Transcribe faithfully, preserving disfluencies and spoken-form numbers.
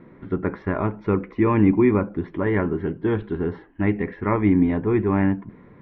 Kasutatakse adsorptsioonikuivatust laialdaselt tööstuses, näiteks ravimi- ja toiduainete